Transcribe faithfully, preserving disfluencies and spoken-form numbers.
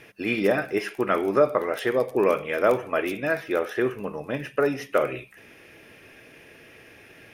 L'illa és coneguda per la seva colònia d'aus marines i els seus monuments prehistòrics.